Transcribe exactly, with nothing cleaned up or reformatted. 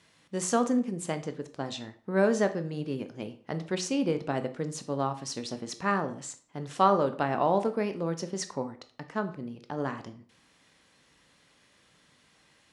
The Sultan consented with pleasure, rose up immediately, and preceded by the principal officers of his palace, and followed by all the great lords of his court, accompanied Aladdin.